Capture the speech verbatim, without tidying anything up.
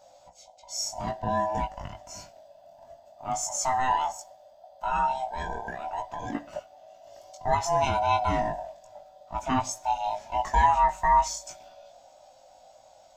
Stabilität ist sowas Arbeidet. What's the idea? Attach the enclosure first.